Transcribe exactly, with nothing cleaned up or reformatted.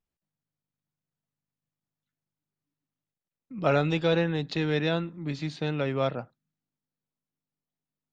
Barandikaren etxe berean bizi zen Laibarra.